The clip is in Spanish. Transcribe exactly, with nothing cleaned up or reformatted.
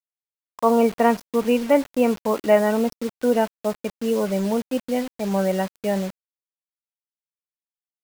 Con el transcurrir del tiempo, la enorme estructura fue objetivo de múltiples remodelaciones.